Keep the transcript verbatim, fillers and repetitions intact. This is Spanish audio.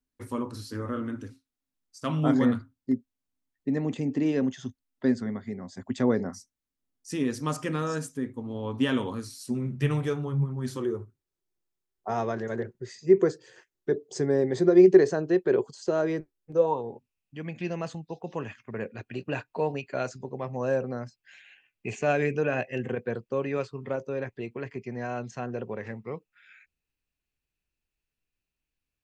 qué fue lo que sucedió realmente. Está muy Ah, me, buena. y tiene mucha intriga, mucho suspenso, me imagino. Se escucha buena. Sí, es más que nada este, como diálogo. Es un, tiene un guión muy, muy, muy sólido. Ah, vale, vale. Pues sí, pues me- se me, me suena bien interesante, pero justo estaba viendo, yo me inclino más un poco por las, por las películas cómicas, un poco más modernas. Estaba viendo la- el repertorio hace un rato de las películas que tiene Adam Sandler, por ejemplo.